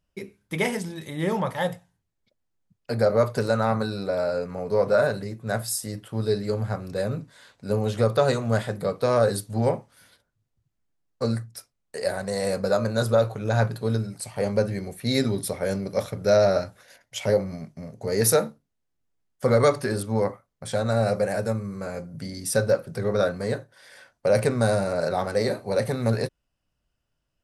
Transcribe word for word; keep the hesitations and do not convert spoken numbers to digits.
تجهز ليومك عادي. جربت اللي انا اعمل آه، الموضوع ده، لقيت نفسي طول اليوم همدان. لو مش جربتها يوم واحد جربتها اسبوع. قلت يعني بدل الناس بقى كلها بتقول الصحيان بدري مفيد والصحيان متأخر ده مش حاجة م- م- كويسة. فجربت اسبوع عشان انا بني ادم آه، بيصدق في التجربة العلمية، ولكن ما العملية ولكن ما